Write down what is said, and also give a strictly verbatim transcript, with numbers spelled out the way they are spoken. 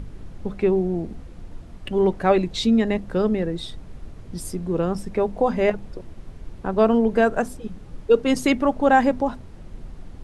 porque o, o local ele tinha, né, câmeras de segurança, que é o correto. Agora, um lugar assim, eu pensei em procurar reportagem.